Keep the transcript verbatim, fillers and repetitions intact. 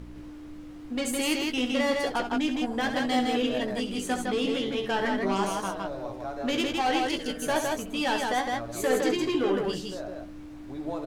मैं सेहत केंद्र अपने खूना कन्नै मेल खंडी किस्म नहीं मिलने कारण उदास था। मेरी फौरी चिकित्सा स्थिति आस्तै सर्जरी दी लोड़ ही।